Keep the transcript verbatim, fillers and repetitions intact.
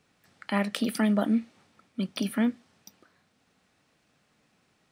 add a keyframe button, make keyframe.